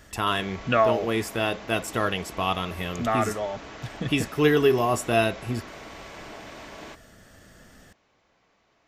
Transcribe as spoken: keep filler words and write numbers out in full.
time. No. Don't waste that, that starting spot on him. Not he's, at all. He's clearly lost that. He's